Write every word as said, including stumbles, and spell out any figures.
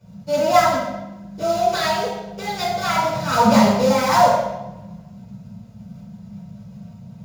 เมเรียมรู้ไหมเรื่องนั้นกลายเป็นข่าวใหญ่ไปแล้ว